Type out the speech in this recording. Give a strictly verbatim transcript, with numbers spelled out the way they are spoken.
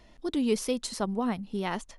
"What do you say to some wine?" he asked.